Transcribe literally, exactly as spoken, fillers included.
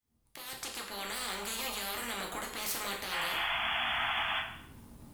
பார்ட்டிக்கு போனால் அங்கேயும் யாரும் நம்ம கூட பேச மாட்டாங்க.